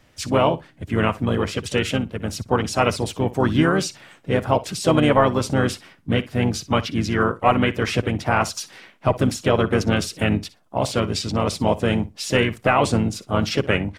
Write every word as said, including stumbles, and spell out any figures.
Well, if you're not familiar with ShipStation, they've been supporting Side Hustle School for years. They have helped so many of our listeners make things much easier, automate their shipping tasks, help them scale their business, and also, this is not a small thing, save thousands on shipping.